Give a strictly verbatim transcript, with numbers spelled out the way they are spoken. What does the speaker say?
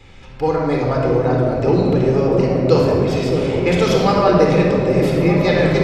por megavatio hora durante un periodo de doce meses. Esto sumado al decreto de eficiencia energética